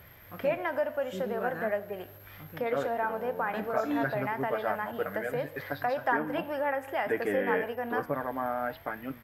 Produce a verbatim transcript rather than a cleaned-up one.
खेड नगर परिषदेवर धडक दिली। खेड शहरामध्ये पाणी पुरवठा करण्यात आलेला नाही, तसेच काही तांत्रिक बिघाड असल्यास तसे नागरिकांना